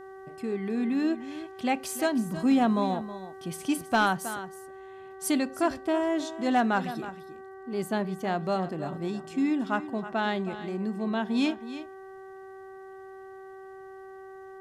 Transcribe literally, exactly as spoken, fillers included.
que le le klaxonne bruyamment. Qu'est-ce qui se passe? C'est le cortège de la mariée. Les invités à bord de leur véhicule raccompagnent les nouveaux mariés